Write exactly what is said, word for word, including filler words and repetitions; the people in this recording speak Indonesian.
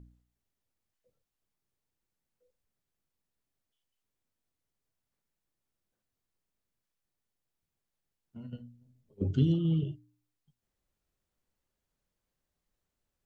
Hmm. Hobi